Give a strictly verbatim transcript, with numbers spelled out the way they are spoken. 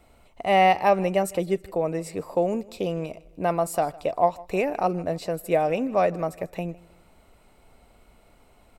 Eh, även en ganska djupgående diskussion kring när man söker A T, allmäntjänstgöring, vad är det man ska tänka